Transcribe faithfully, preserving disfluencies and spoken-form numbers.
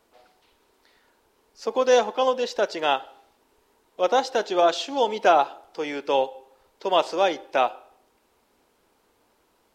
そこで他の弟子たちが、私たちは主を見たと言うと、トマスは言った。